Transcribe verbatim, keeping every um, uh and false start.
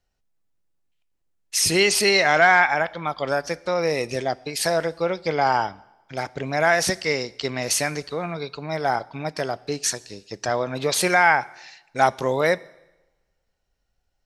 Sí, sí, ahora, ahora que me acordaste todo de, de la pizza, yo recuerdo que la, las primeras veces que, que me decían de que bueno, que come la, cómete la pizza, que, que está bueno. Yo sí la, la probé.